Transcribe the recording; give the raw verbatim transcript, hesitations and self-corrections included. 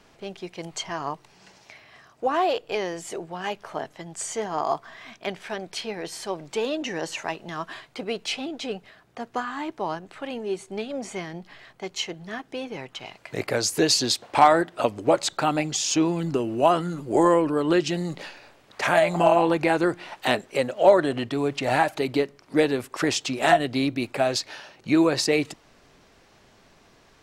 I think you can tell. Why is Wycliffe and Sill and Frontiers so dangerous right now to be changing the Bible and putting these names in that should not be there, Jack? Because this is part of what's coming soon, the one world religion, tying them all together. And in order to do it, you have to get rid of Christianity, because U S A